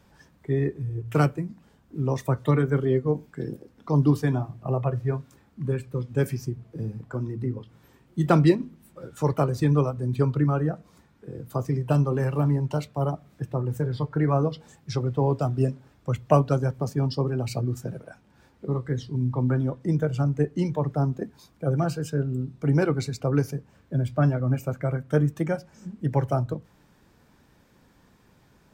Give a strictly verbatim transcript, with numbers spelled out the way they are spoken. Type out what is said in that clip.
que eh, traten los factores de riesgo que conducen a, a la aparición de estos déficits eh, cognitivos. Y también eh, fortaleciendo la atención primaria, eh, facilitándoles herramientas para establecer esos cribados y sobre todo también pues, pautas de actuación sobre la salud cerebral. Yo creo que es un convenio interesante, importante, que además es el primero que se establece en España con estas características y, por tanto,